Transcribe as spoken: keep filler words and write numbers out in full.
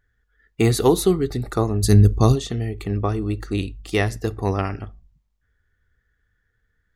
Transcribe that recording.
He has also written columns in the Polish-American biweekly Gwiazda Polarna.